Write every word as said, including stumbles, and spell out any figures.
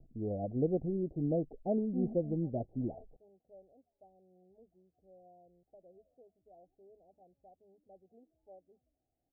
You are at liberty to make any use of them that you like. Können entspannen, Musik hören. Bei der Hitze ist es ja auch schön, auf einem Plattenplatz links vor sich